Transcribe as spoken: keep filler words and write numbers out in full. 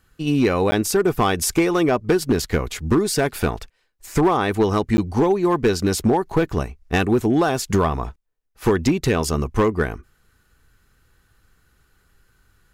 C E O and certified Scaling Up business coach, Bruce Eckfeldt. Thrive will help you grow your business more quickly and with less drama. For details on the program,